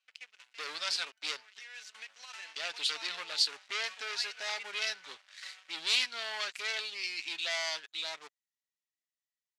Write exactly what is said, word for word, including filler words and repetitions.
de una serpiente. Ya, entonces dijo, la serpiente se estaba muriendo. Y vino aquel y, y la, la